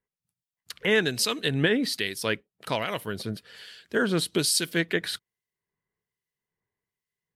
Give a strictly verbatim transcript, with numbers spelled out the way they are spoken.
And in some, in many states, like Colorado, for instance, there's a specific ex-